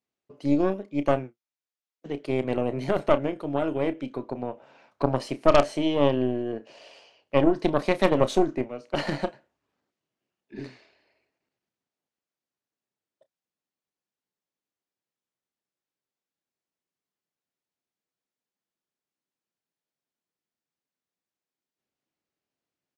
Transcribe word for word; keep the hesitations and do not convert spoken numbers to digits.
Contigo y también de que me lo vendieron también como algo épico, como, como si fuera así el, el último jefe de los últimos.